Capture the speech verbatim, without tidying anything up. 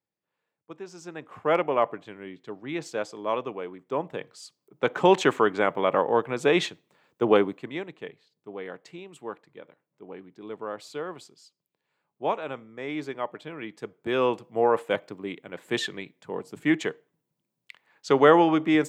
But this is an incredible opportunity to reassess a lot of the way we've done things. The culture, for example, at our organization, the way we communicate, the way our teams work together, the way we deliver our services. What an amazing opportunity to build more effectively and efficiently towards the future. So where will we be in